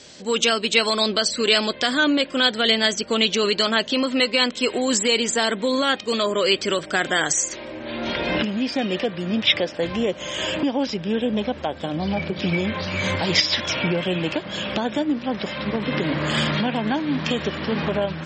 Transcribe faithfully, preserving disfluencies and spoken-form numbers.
با جلب جوانان به سوریه متهم میکند، ولی نزدیکان جاویدان حکیموف میگویند که او زیر ضرب اللت گناه را اعتراف کرده است. نیستم میگه بینیم شکستگیه، میخواستی بیاره میگه بدن ما ببینیم، ایستوتی بیاره میگه بدن ما دکتر رو ببینیم، مرا نمیم که دکتر برم.